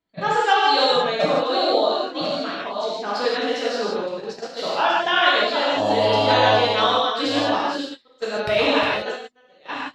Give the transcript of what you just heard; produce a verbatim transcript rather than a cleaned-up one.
它是高级游轮没错，因为我第一次买高级票，所以那些设施我都不享受。而当然有些人是直接去在那边，然后就是哇，就是整个北海的。